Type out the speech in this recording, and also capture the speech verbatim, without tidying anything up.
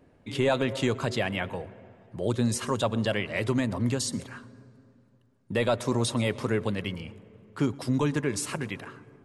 계약을 기억하지 아니하고 모든 사로잡은 자를 에돔에 넘겼습니다. 내가 두로 성에 불을 보내리니 그 궁궐들을 사르리라.